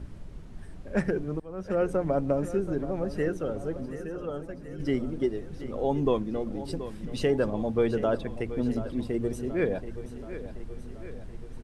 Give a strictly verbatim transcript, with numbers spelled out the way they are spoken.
Evet, bunu bana sorarsan ben dansöz derim ama şeye sorarsak, şeye sorarsak D J gibi gelir. Şimdi on doğum günü olduğu için bir şey demem ama böyle daha çok tekno müzik gibi şeyleri seviyor ya.